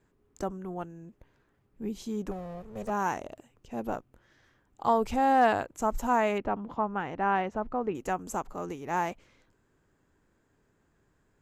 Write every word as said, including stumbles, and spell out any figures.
จำนวนวิธีดูไม่ได้แค่แบบเอาแค่ซับไทยจำความหมายได้ซับเกาหลีจำศัพท์เกาหลีได้